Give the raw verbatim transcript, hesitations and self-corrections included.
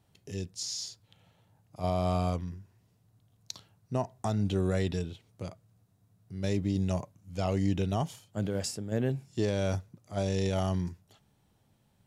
it's um, not underrated, but maybe not valued enough. Underestimated? Yeah. I um,